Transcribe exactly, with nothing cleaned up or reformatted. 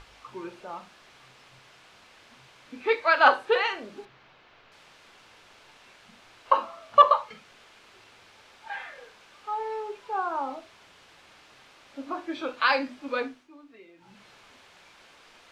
größer. Wie kriegt man das hin? Alter! Das macht mir schon Angst, so beim Zusehen.